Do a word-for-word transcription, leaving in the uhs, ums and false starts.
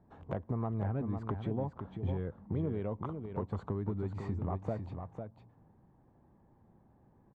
Tak to na mňa hneď vyskočilo, že minulý rok počas covidu dvetisícdvadsať